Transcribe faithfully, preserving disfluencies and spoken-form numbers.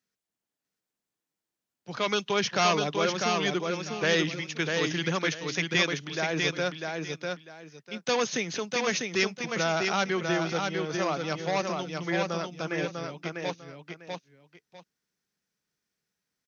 Porque aumentou a escala, aumentou agora a escala, você lida com dez, vinte pessoas, você lida realmente com centenas, milhares até. Então, assim, você não tem mais tempo pra, ah, meu Deus, ah, meu Deus, sei lá, minha foto não me na net, alguém pode...